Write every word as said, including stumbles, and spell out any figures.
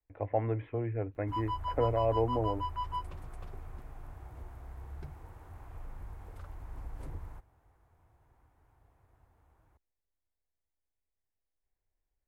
Kafamda bir soru işareti. Sanki bu kadar ağır olmamalı.